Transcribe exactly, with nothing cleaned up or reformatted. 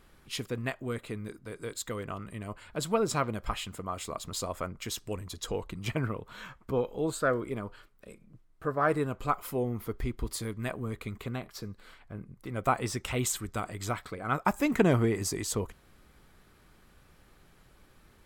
of the networking that, that, that's going on, you know, as well as having a passion for martial arts myself and just wanting to talk in general, but also, you know, providing a platform for people to network and connect, and, and you know, that is a case with that exactly. And I, I think I know who it is that he's talking